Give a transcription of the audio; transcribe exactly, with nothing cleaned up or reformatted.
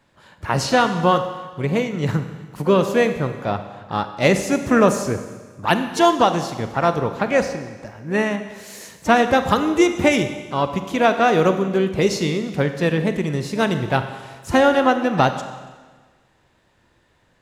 다시 한번 우리 혜인 양 국어 수행평가 아, S 플러스 만점 받으시길 바라도록 하겠습니다. 네. 자, 일단 광디페이 어, 비키라가 여러분들 대신 결제를 해드리는 시간입니다. 사연에 맞는 맞